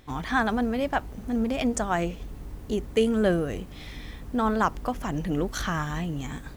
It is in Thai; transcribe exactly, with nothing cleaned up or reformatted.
อ๋อทานแล้วมันไม่ได้แบบมันไม่ได้ enjoy eating เลยนอนหลับก็ฝันถึงลูกค้าอย่างเงี้ย